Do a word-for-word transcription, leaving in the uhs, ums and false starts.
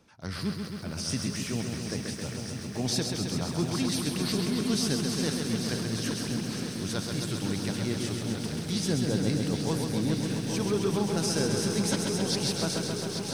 Ajoute à la séduction du texte le concept de la reprise fait aujourd'hui recette, certes, mais permet surtout aux artistes dont les carrières se comptent en dizaines d'années de revenir sur le devant de la scène. C'est exactement ce qui se passe.